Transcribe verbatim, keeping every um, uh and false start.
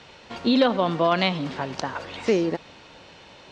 Y los bombones infaltables. Sí.